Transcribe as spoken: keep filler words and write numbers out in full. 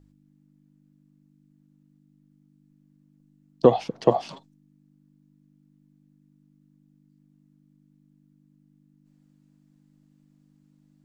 تحفة تحفة.